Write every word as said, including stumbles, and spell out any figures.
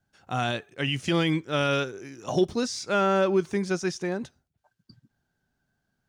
Uh, are you feeling uh, hopeless uh, with things as they stand?